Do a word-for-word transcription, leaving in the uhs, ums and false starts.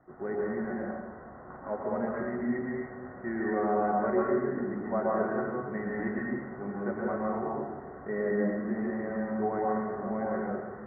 Wait a minute. Also want to introduce you to uh, Buddy in Class seven, named Ricky, who's seven months old, and seeing him going, going